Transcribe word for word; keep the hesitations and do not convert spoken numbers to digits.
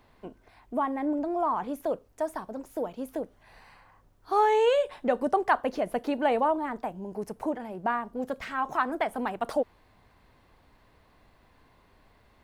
วันนั้นมึงต้องหล่อที่สุดเจ้าสาวก็ต้องสวยที่สุดเฮ้ยเดี๋ยวกูต้องกลับไปเขียนสคริปต์เลยว่างานแต่งมึงกูจะพูดอะไรบ้างกูจะท้าวความตั้งแต่สมัยประถม